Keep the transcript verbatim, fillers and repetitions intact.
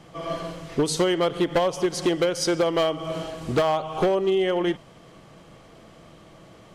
u svojim arhipastirskim besedama da ko nije u